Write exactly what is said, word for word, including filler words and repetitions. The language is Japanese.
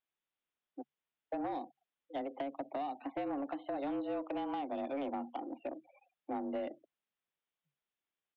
僕のやりたいことは、火星も昔はよんじゅうおくねんまえぐらい海があったんですよ。なんで、